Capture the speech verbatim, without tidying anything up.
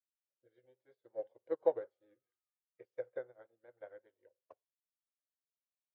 Les unités se montrent peu combatives et certaines rallient même la rébellion.